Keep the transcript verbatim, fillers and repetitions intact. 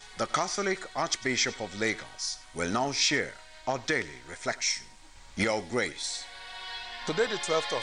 The Catholic Archbishop of Lagos will now share our daily reflection. Your Grace. Today, the twelfth of